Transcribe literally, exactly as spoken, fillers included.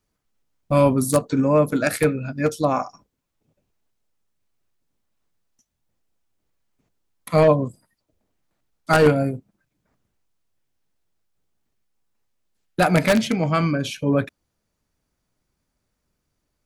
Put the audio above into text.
اه بالظبط، اللي هو في الاخر هيطلع. اه ايوه ايوه. لا ما كانش مهمش هو.